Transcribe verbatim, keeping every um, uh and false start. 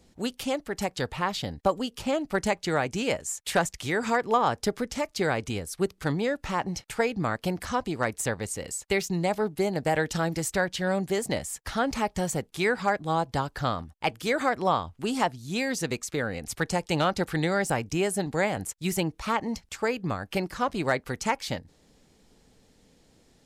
We can't protect your passion, but we can protect your ideas. Trust Gearhart Law to protect your ideas with premier patent, trademark, and copyright services. There's never been a better time to start your own business. Contact us at gearhart law dot com. At Gearhart Law, we have years of experience protecting entrepreneurs' ideas and brands using patent, trademark, and copyright protection.